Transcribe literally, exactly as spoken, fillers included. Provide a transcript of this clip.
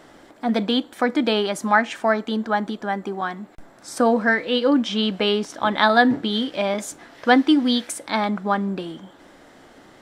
And the date for today is March fourteenth, twenty twenty-one. So her A O G based on L M P is twenty weeks and one day.